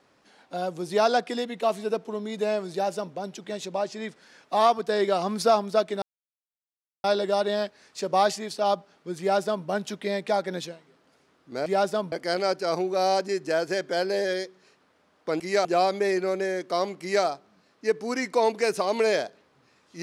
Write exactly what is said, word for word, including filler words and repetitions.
वज़ियाला के लिए भी काफ़ी ज़्यादा पुरुमीद हैं, वज़ीर आज़म बन चुके हैं। शहबाज शरीफ आप बताइएगा, हमजा हमजा के नारे लगा रहे हैं, शहबाज शरीफ साहब वज़ीर आज़म बन चुके हैं, क्या कहना चाहेंगे? मैं वज़ीर आज़म मैं कहना चाहूँगा जी, जैसे पहले पंजाब में इन्होंने काम किया, ये पूरी कौम के सामने है।